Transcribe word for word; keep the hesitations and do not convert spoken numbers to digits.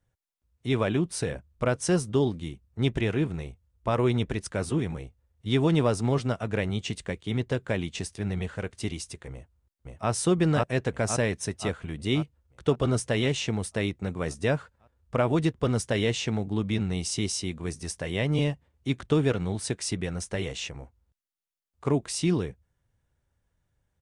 Эволюция – процесс долгий, непрерывный, порой непредсказуемый, его невозможно ограничить какими-то количественными характеристиками. Особенно это касается тех людей, кто по-настоящему стоит на гвоздях, проводит по-настоящему глубинные сессии гвоздистояния и кто вернулся к себе настоящему. Круг силы.